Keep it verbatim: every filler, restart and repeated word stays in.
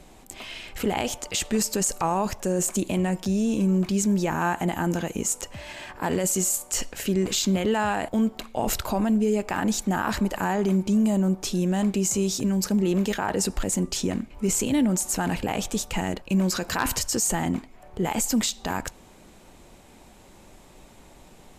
Vielleicht spürst du es auch, dass die Energie in diesem Jahr eine andere ist. Alles ist viel schneller und oft kommen wir ja gar nicht nach mit all den Dingen und Themen, die sich in unserem Leben gerade so präsentieren. Wir sehnen uns zwar nach Leichtigkeit, in unserer Kraft zu sein, leistungsstark